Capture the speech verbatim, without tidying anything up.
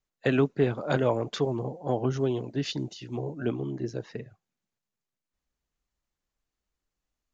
Elle opère alors un tournant en rejoignant définitivement le monde des affaires.